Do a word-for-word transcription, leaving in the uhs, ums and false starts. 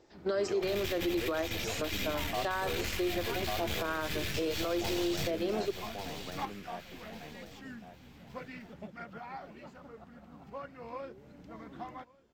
Nós iremos averiguar essa situação. Caso seja constatável, eh, nós iniciaremos o... Fordi man bør ligesom at blive på noget, når man kommer...